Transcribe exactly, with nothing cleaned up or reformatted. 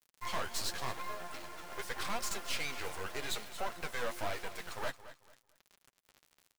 parts is common. With the constant changeover, it is important to verify that the correct